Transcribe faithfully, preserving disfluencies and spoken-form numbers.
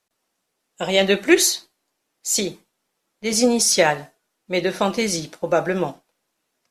Rien de plus ? Si, des initiales, mais de fantaisie, probablement.